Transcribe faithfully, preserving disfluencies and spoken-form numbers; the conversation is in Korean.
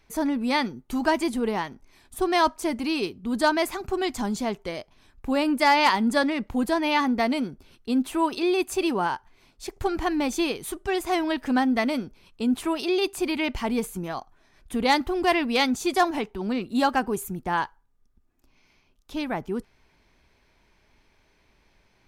선을 위한 두 가지 조례안. 소매업체들이 노점의 상품을 전시할 때 보행자의 안전을 보전해야 한다는 인트로 일이칠이와 식품 판매 시 숯불 사용을 금한다는 인트로 일이칠이를 발의했으며 조례안 통과를 위한 시정 활동을 이어가고 있습니다. K라디오